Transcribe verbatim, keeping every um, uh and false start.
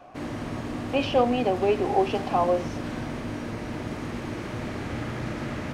Please show me the way to Ocean Towers.